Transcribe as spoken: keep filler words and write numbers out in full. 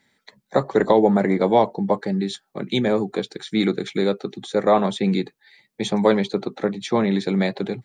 Rakvere kaubamärgiga vaakumpakendis on imeõhukesteks viiludeks lõigatatud serrano singid, mis on valmistatud traditsioonilisel meetodil.